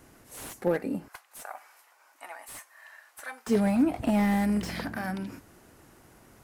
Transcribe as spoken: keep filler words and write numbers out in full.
sporty. So anyways, that's what I'm doing, and um,